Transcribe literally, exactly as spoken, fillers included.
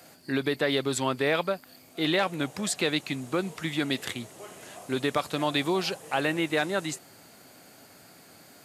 Le bétail a besoin d'herbe et l'herbe ne pousse qu'avec une bonne pluviométrie. Le département des Vosges a l'année dernière